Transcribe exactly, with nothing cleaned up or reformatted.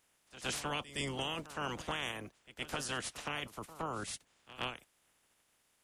disrupt the long-term plan because they're tied for first. Uh,